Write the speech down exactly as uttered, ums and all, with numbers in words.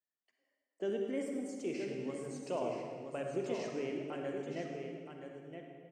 The replacement station was installed by British Rail under the net